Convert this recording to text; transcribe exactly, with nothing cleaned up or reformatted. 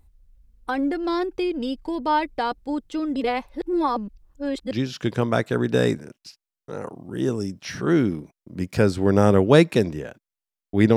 अंडमान ते निकोबार टापू झुंडै Jesus could come back every day. That's not really true because we're not awakened yet.